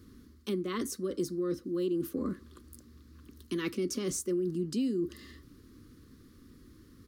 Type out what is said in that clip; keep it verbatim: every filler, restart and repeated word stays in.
And that's what is worth waiting for. And I can attest that when you do,